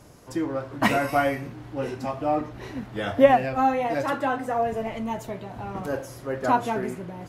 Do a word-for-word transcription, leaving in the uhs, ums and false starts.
Too, right by, what is it, Top Dog? Yeah. Yeah. yeah. Oh yeah, yeah, Top Dog is always in it, and that's right down. Oh. That's right down Top the street. Dog is the best.